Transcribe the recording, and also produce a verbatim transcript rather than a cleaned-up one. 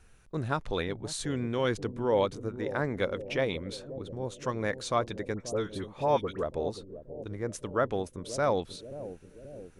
Unhappily, it was soon noised abroad that the anger of James was more strongly excited against those who harbored rebels than against the rebels themselves.